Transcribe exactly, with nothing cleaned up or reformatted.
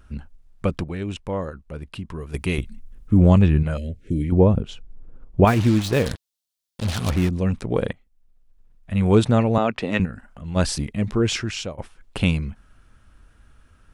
but the way was barred by the keeper of the gate, who wanted to know who he was, why he was there, and how he had learnt the way. And he was not allowed to enter unless the Empress herself came